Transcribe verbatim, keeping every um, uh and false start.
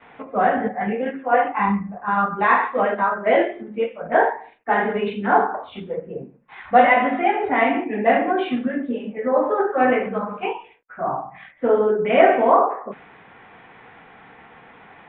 soil, this alluvial soil and uh, black soil are well suited for the cultivation of sugarcane. But at the same time, remember, sugarcane is also a soil exhausting crop. So therefore,